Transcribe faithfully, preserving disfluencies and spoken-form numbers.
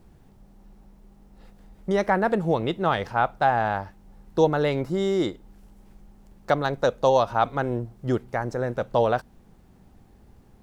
มีอาการน่าเป็นห่วงนิดหน่อยครับแต่ตัวมะเร็งที่กำลังเติบโตครับมันหยุดการเจริญเติบโตแล้ว